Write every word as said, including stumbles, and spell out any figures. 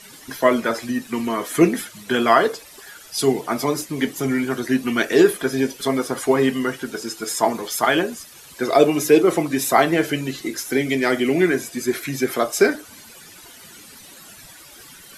Fall das Lied Nummer fünf, The Light. So, ansonsten gibt es natürlich noch das Lied Nummer elf, das ich jetzt besonders hervorheben möchte, das ist The Sound of Silence. Das Album selber vom Design her finde ich extrem genial gelungen, es ist diese fiese Fratze.